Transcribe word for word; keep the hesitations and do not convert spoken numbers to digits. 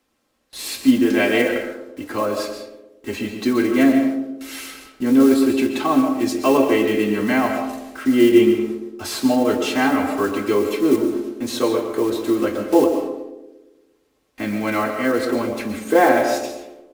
speed of that air, because if you do it again, you'll notice that your tongue is elevated in your mouth, creating a smaller channel for it to go through, and so it goes through like a bullet. And when our air is going through fast,